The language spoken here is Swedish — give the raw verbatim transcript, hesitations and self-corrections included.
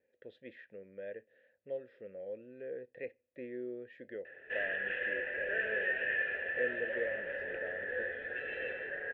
på swishnummer noll sju noll trettio tjugoåtta nittiofem eller via hemsidan.